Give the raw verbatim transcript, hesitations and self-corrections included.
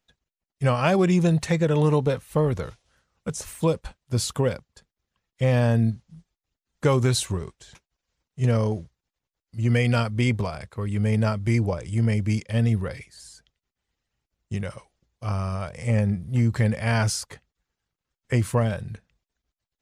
You know, I would even take it a little bit further. Let's flip the script and go this route. You know, you may not be black, or you may not be white. You may be any race, you know, uh, and you can ask a friend,